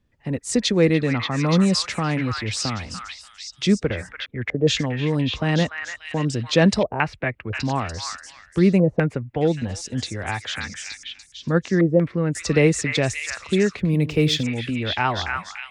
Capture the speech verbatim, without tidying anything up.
and it's situated in a harmonious trine with your sign. Jupiter, your traditional ruling planet, forms a gentle aspect with Mars, breathing a sense of boldness into your actions. Mercury's influence today suggests clear communication will be your ally.